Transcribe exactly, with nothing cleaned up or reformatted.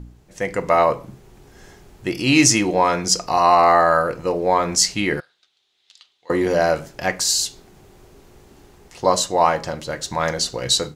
Think about the easy ones are the ones here, where you have x plus y times x minus y. So